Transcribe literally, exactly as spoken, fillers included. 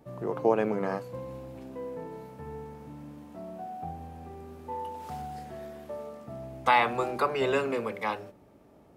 ยกโทษให้มึงนะแต่มึงก็มีเรื่องหนึ่งเหมือนกัน